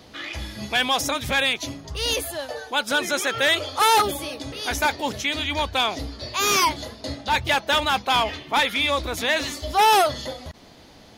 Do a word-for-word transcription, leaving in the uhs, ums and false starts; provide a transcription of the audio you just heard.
Uma emoção diferente. Isso. Quantos anos você tem? onze. Mas tá curtindo de montão. É. Daqui até o Natal, vai vir outras vezes? Vou.